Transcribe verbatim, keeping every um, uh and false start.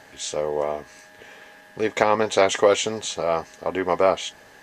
So uh, leave comments, ask questions. Uh, I'll do my best.